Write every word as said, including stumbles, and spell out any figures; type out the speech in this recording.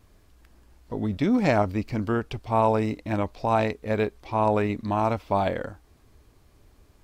But we do have the convert to poly and apply edit poly modifier.